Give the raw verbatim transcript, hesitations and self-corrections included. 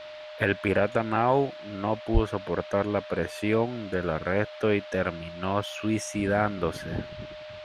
El pirata Mao no pudo soportar la presión del arresto y terminó suicidándose.